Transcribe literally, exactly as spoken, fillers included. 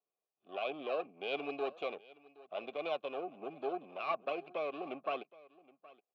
Line లో నేను ముందు వచ్చాను, అందుకని అతను ముందు నా బైక్ టైర్లు నింపాలి.